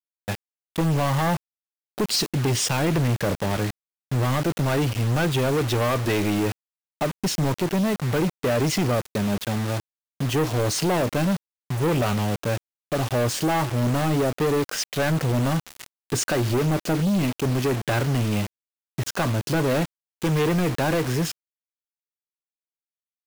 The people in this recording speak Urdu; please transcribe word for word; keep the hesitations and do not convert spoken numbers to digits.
تم وہاں کچھ ڈیسائیڈ نہیں کر پا رہے, وہاں تو تمہاری ہمت جو ہے وہ جواب دے گئی ہے. اب اس موقع پہ نا ایک بڑی پیاری سی بات کہنا چاہوں گا, جو حوصلہ ہوتا ہے نا وہ لانا ہوتا ہے. اور حوصلہ ہونا یا پھر ایک اسٹرینتھ ہونا, اس کا یہ مطلب نہیں ہے کہ مجھے ڈر نہیں ہے, اس کا مطلب ہے کہ میرے میں ڈر ایگزسٹ